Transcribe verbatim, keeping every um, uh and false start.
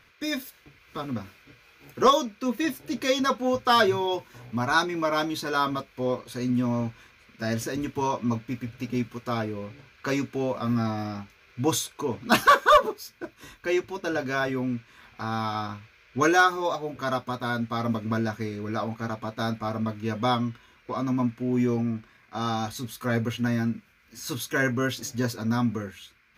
fifty, paano ba? Road to fifty K na po tayo. Maraming maraming salamat po sa inyo. Dahil sa inyo po, magpi-fifty K po tayo. Kayo po ang uh, boss ko. Kayo po talaga yung uh, wala ho akong karapatan para magmalaki. Wala akong karapatan para magyabang. Kung ano man po yung uh, subscribers na yan. Subscribers is just a numbers.